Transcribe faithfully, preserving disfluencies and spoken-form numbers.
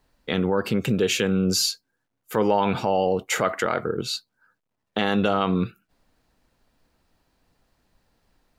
and working conditions for long haul truck drivers. And um,